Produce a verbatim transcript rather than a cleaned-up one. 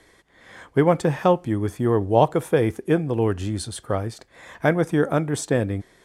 We want to help you with your walk of faith in the Lord Jesus Christ and with your understanding